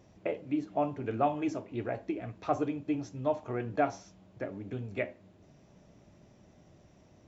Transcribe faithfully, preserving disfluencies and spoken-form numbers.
add this on to the long list of erratic and puzzling things North Korea does that we don't get.